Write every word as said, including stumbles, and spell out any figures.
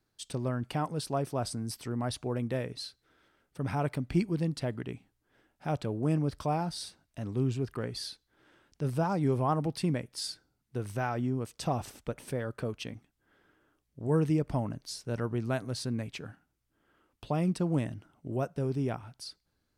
to learn countless life lessons through my sporting days, from how to compete with integrity, how to win with class and lose with grace, the value of honorable teammates, the value of tough but fair coaching, worthy opponents that are relentless in nature, playing to win, what though the odds,